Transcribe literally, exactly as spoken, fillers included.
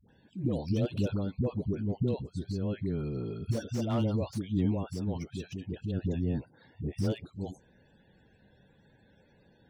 Non, je dirais qu'il y a quand même pas complètement tort, parce que c'est vrai que ça n'a rien à voir, ce que je dis, moi récemment je cherche des cafés italiennes, et c'est vrai que bon,